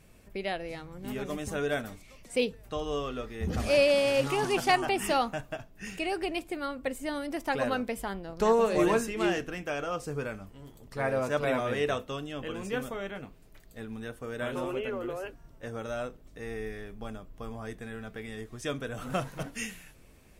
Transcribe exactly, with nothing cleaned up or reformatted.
respirar, digamos, ¿no? Y hoy comienza el verano. Sí. Todo lo que está eh, Creo que ya empezó. Creo que en este preciso momento está claro. como empezando. Todo por igual, encima y... de treinta grados es verano. Claro, sea primavera, otoño. El por mundial encima... fue verano. El mundial fue verano. Es verdad. Eh, bueno, podemos ahí tener una pequeña discusión, pero